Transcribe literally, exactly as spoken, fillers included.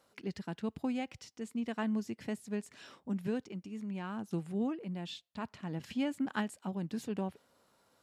Literaturprojekt des Niederrhein-Musikfestivals und wird in diesem Jahr sowohl in der Stadthalle Viersen als auch in Düsseldorf